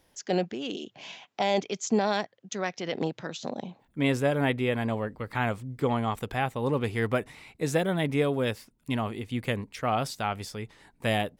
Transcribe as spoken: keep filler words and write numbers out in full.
it's going to be. And it's not directed at me personally. I mean, is that an idea, and I know we're we're kind of going off the path a little bit here, but is that an idea with, you know, if you can trust, obviously, that